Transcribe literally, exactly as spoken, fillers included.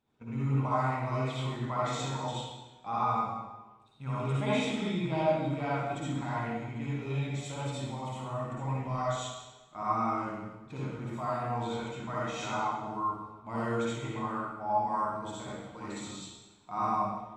the new buying lists for your bicycles. Uh, you know, there's basically, you got, you got the two kind. You can get the inexpensive ones for under twenty bucks. Uh, typically find those at your bike shop or Myers, Kmart, Walmart, those type of places. Um,